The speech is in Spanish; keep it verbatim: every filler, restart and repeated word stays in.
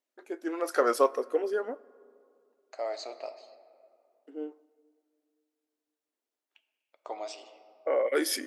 Es que tiene unas cabezotas. ¿Cómo se llama? ¿Cabezotas? Uh-huh. ¿Cómo así? Ay, sí.